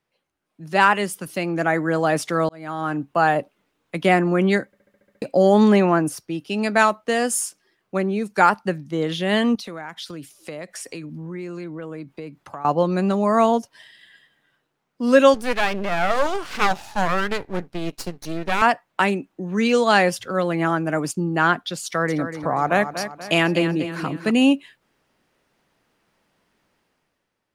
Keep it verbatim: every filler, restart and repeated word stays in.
that is the thing that I realized early on. But again, when you're the only one speaking about this, when you've got the vision to actually fix a really, really big problem in the world, little did I know how hard it would be to do that. I realized early on that I was not just starting, starting a product, a product and, and a new company,